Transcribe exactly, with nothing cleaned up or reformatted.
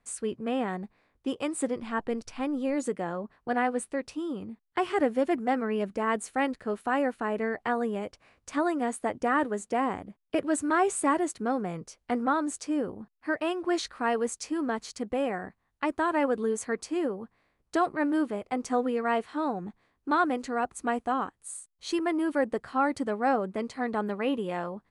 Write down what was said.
Sweet man, the incident happened ten years ago, when I was thirteen. I had a vivid memory of Dad's friend co-firefighter, Elliot, telling us that Dad was dead. It was my saddest moment, and Mom's too. Her anguish cry was too much to bear. I thought I would lose her too. Don't remove it until we arrive home. Mom interrupts my thoughts. She maneuvered the car to the road, then turned on the radio.